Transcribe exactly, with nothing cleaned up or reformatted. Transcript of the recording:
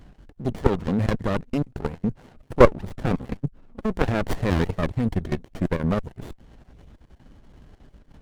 The children had got inkling of what was coming, or perhaps Harry had hinted it to their mothers.